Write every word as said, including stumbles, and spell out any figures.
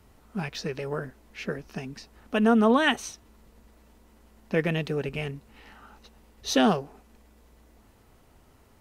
Well, actually, they were sure things. But nonetheless, they're going to do it again. So,